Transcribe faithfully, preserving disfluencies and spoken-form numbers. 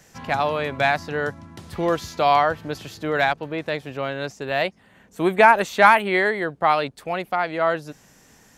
Callaway Ambassador Tour Star, Mister Stuart Appleby, thanks for joining us today. So we've got a shot here. You're probably twenty-five yards